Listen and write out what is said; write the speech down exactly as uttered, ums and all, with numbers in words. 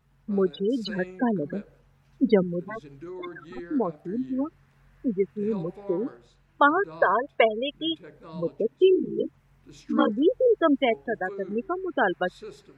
मुझे झटका लगा जब मुझे मौसूल हुआ जिसने मुझसे पाँच साल पहले की मुद्दत के लिए मजीद इनकम टैक्स अदा करने का मुतालबा किया।